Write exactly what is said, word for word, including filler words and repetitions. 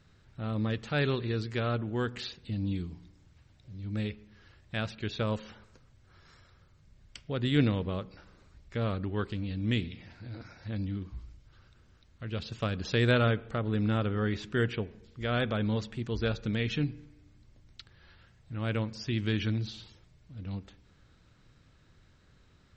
Uh, my title is God Works in You. And you may ask yourself, what do you know about God working in me? Uh, and you are justified to say that. I probably am not a very spiritual guy by most people's estimation. You know, I don't see visions. I don't